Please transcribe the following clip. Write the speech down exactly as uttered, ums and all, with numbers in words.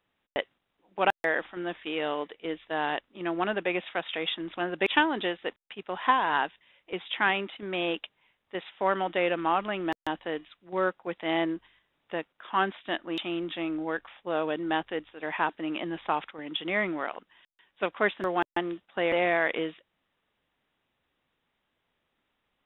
what I hear from the field is that, you know, one of the biggest frustrations, one of the big challenges that people have is trying to make this formal data modeling methods work within the constantly changing workflow and methods that are happening in the software engineering world. So, of course, the number one player there is